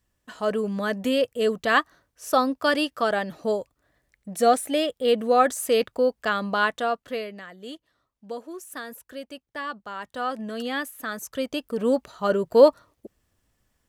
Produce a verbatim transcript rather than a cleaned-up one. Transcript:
हरूमध्ये एउटा सङ्करीकरण हो जसले एडवर्ड सेडको कामबाट प्रेरणा लिई बहुसांस्कृतिकताबाट नयाँ सांस्कृतिक रूपहरूको